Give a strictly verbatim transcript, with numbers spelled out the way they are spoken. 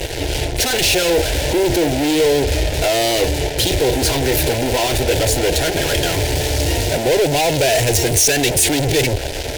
Trying to show who the real uh, people who's hungry to move on to the rest of the tournament right now. And Mortal Wombat has been sending three big